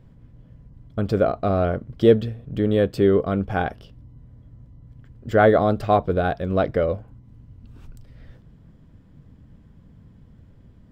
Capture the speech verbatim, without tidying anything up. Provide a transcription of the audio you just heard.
onto the uh, gibbed dunya to unpack. Drag it on top of that and let go.